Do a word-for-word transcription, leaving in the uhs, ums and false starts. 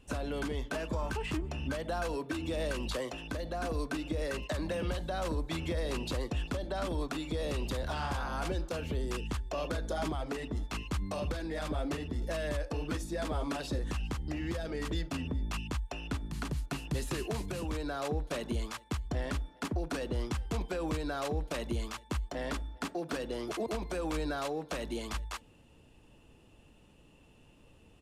Salome, Leko, Meda Obi Gang Chain, Meda Obi Gang, and then Meda Obi Gang Chain, Meda Obi Gang Chain. Ah, I'm in touch with Obeta Mamedi, Obenya Mamedi, eh, Obesia Mamashe, Miria Medi Bibi. They say, Umpe Wina Opeding, eh, Opeding, Umpe Wina Opeding, eh, Opeding, Umpe Wina Opeding.